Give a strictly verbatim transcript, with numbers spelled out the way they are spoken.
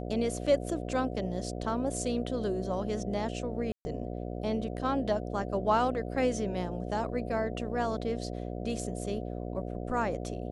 In his fits of drunkenness, Thomas seemed to lose all his natural reason, and to conduct like a wild or crazy man without regard to relatives, decency, or propriety.